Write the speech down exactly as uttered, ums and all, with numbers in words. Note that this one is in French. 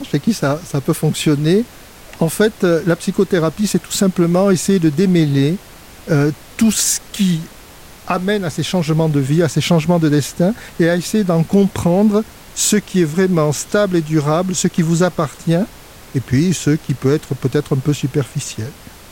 chez qui ça, ça peut fonctionner. En fait, la psychothérapie, c'est tout simplement essayer de démêler euh, tout ce qui amène à ces changements de vie, à ces changements de destin, et à essayer d'en comprendre ce qui est vraiment stable et durable, ce qui vous appartient, et puis ce qui peut être peut-être un peu superficiel.